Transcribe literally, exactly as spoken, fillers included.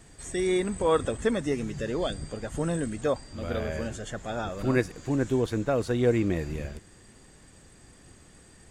Sí, no importa, usted me tiene que invitar igual, porque a Funes lo invitó, no bueno, creo que Funes haya pagado. ¿No? Funes, Funes estuvo sentado seis horas y media.